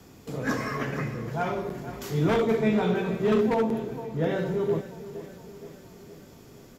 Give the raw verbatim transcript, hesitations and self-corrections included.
Y los que tengan menos tiempo y hayan sido